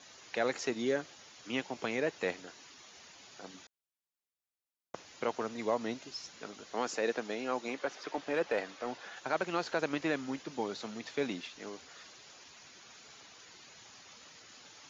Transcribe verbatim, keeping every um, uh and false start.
aquela que seria minha companheira eterna. Procurando igualmente, de forma séria também, alguém para ser seu companheiro eterno. Então, acaba que nosso casamento ele é muito bom, eu sou muito feliz. Eu